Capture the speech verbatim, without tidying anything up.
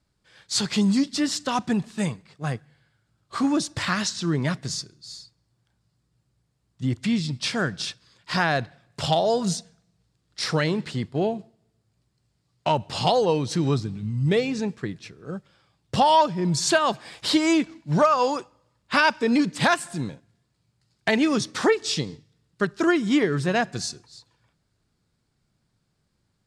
So can you just stop and think, like, who was pastoring Ephesus? The Ephesian church had Paul's trained people, Apollos, who was an amazing preacher, Paul himself, he wrote half the New Testament, and he was preaching for three years at Ephesus.